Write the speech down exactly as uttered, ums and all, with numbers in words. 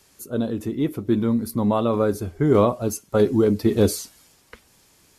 einer L T E-Verbindung ist normalerweise höher als bei U M T S.